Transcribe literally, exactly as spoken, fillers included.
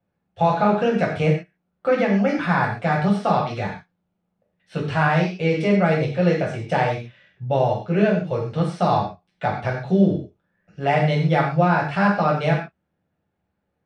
พอเข้าเครื่องจับเท็จก็ยังไม่ผ่านการทดสอบอีกอ่ะสุดท้ายเอเจนต์ไรเน็กก็เลยตัดสินใจบอกเรื่องผลทดสอบกับทั้งคู่และเน้นย้ำว่าถ้าตอนนี้